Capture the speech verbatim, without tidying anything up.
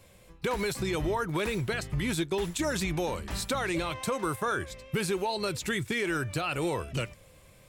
Don't miss the award-winning Best Musical Jersey Boys, starting October first. Visit walnut street theater dot org. The